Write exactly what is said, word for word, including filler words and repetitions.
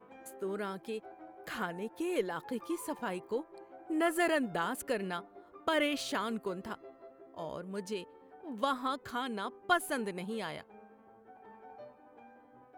Restaurant के खाने के इलाके की सफाई को नजरअंदाज करना परेशान कुन था और मुझे वहां खाना पसंद नहीं आया।